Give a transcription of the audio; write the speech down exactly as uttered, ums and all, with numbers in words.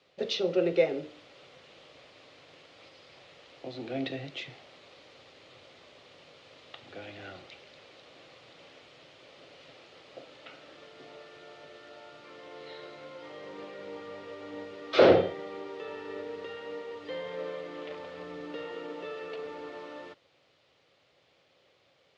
the children again. I wasn't going to hit you. I'm going out.